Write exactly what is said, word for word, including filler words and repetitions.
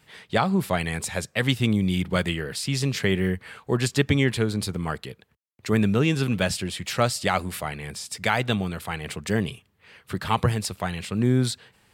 Yahoo Finance has everything you need, whether you're a seasoned trader or just dipping your toes into the market. Join the millions of investors who trust Yahoo Finance to guide them on their financial journey. For comprehensive financial news,